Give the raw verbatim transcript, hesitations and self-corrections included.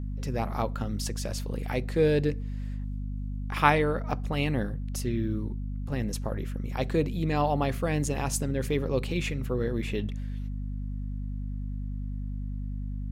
to that outcome successfully. I could hire a planner to plan this party for me. I could email all my friends and ask them their favorite location for where we should